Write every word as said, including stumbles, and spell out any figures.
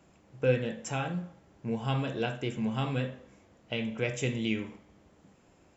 Bernard Tan Mohamed Latiff Mohamed and Gretchen Liu